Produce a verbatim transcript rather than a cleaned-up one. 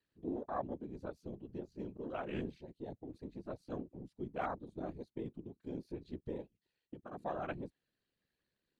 do, a mobilização do Dezembro Laranja, que é a conscientização, os cuidados, né, a respeito do câncer de pele. E para falar a respeito